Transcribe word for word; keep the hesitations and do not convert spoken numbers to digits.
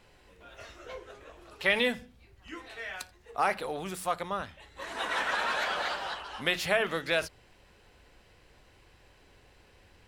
Can you? You can. I can. Oh, who the fuck am I? Mitch Hedberg, that's